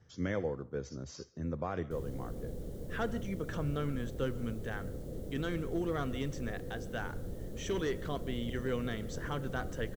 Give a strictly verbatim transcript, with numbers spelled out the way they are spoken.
mail order business in the bodybuilding market. How did you become known as Doberman Dan? You're known all around the internet as that. Surely it can't be your real name, so how did that take